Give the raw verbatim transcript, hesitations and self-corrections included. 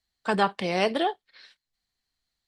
Cada pedra?